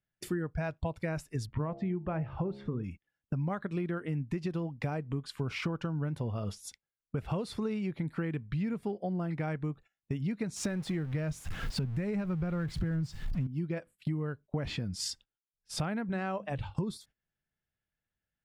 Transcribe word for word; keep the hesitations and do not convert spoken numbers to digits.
For Your Pet podcast is brought to you by Hostfully, the market leader in digital guidebooks for short-term rental hosts. With Hostfully, you can create a beautiful online guidebook that you can send to your guests so they have a better experience and you get fewer questions. Sign up now at Host.